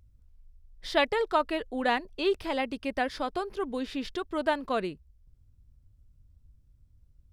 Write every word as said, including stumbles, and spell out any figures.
শাটলককের উড়ান এই খেলাটিকে তার স্বতন্ত্র বৈশিষ্ট্য প্রদান করে।